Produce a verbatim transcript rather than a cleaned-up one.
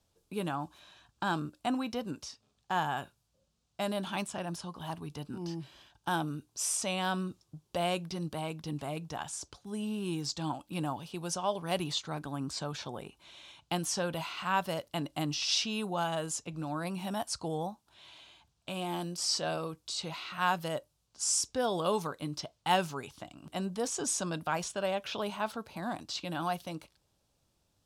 you know, um, and we didn't. Uh, and in hindsight, I'm so glad we didn't. Mm. Um, Sam begged and begged and begged us, please don't, you know, he was already struggling socially. And so to have it, and, and she was ignoring him at school. And so to have it spill over into everything. And this is some advice that I actually have for parents. You know, I think